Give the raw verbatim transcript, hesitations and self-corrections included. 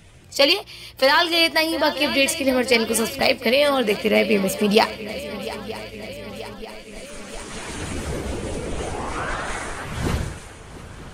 चलिए फिलहाल के इतना ही, बाकी अपडेट्स के लिए हमारे चैनल को सब्सक्राइब करें और देखते रहे फेमस मीडिया।